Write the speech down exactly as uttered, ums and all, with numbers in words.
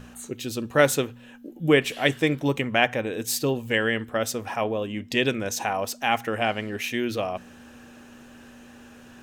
which is impressive, which I think looking back at it, it's still very impressive how well you did in this house after having your shoes off.